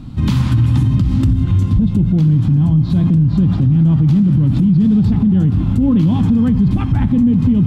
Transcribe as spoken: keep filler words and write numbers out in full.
Pistol formation now on second and six. The handoff again to Brooks. He's into the secondary. forty off to the races. Cut back in midfield.